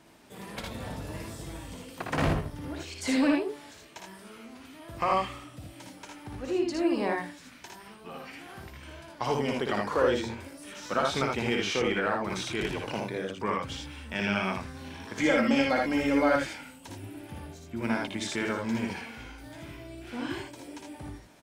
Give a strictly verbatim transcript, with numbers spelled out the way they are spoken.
What are you doing? Huh? What are you doing here? Look, I hope you don't think I'm crazy, but I snuck in here to show you that I wasn't scared of your punk-ass brothers. And uh, if you had a man like me in your life, you wouldn't have to be scared of him either. What?